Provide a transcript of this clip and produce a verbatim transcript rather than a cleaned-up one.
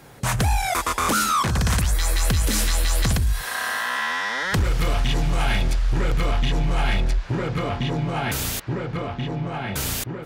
Rebel your mind, rebel your mind, rebel your mind.